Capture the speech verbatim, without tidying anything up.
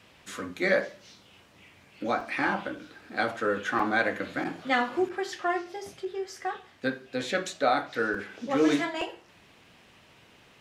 Forget what happened after a traumatic event. Now, who prescribed this to you, Scott? The, the ship's doctor. What Julie, was her name?